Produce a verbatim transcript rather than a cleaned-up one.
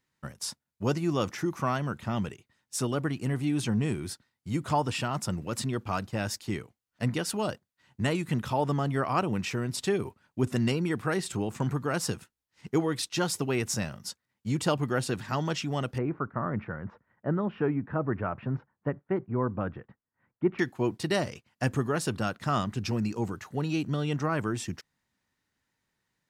Whether you love true crime or comedy, celebrity interviews or news, you call the shots on what's in your podcast queue. And guess what? Now you can call them on your auto insurance too with the Name Your Price tool from Progressive. It works just the way it sounds. You tell Progressive how much you want to pay for car insurance, and they'll show you coverage options that fit your budget. Get your quote today at Progressive dot com to join the over twenty-eight million drivers who